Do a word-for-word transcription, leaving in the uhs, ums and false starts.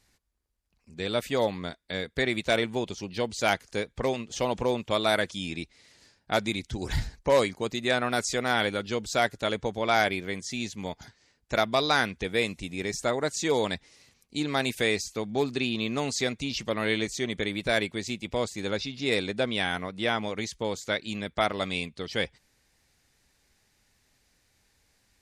della FIOM, eh, per evitare il voto sul Jobs Act pron- sono pronto all'Harakiri, addirittura. Poi il Quotidiano Nazionale, dal Jobs Act alle popolari, il renzismo traballante, venti di restaurazione. Il Manifesto, Boldrini, non si anticipano le elezioni per evitare i quesiti posti dalla C G I L, Damiano, diamo risposta in Parlamento, cioè